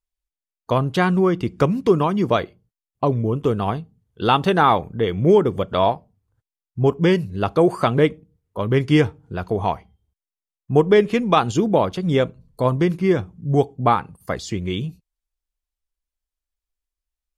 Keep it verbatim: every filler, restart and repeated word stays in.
Còn cha nuôi thì cấm tôi nói như vậy. Ông muốn tôi nói làm thế nào để mua được vật đó. Một bên là câu khẳng định, còn bên kia là câu hỏi. Một bên khiến bạn rũ bỏ trách nhiệm, còn bên kia buộc bạn phải suy nghĩ.